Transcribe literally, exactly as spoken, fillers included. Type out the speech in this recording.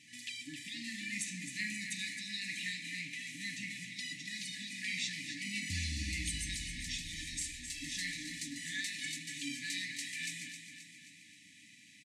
We're following the listings. Then we typed online academy. We're going to take proper drives accommodation for any abilities. Let's have a function with us. We're showing you the pads, the bag.